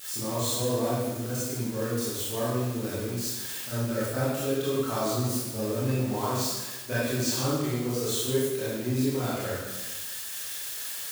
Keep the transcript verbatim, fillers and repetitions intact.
Now so like nesting birds and swarming lemmings and their fat little cousins, the lemming mice, that his hunting was a swift and easy matter.